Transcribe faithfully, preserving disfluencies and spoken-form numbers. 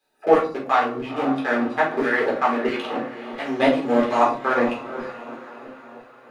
forced to find medium-term temporary accommodation, and many more lost furnishings.